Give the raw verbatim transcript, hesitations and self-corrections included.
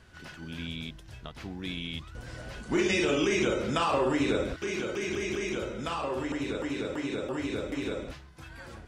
To lead, not to read. We need a leader, not a reader. Leader, leader, leader, not a reader. Reader, reader, reader, reader.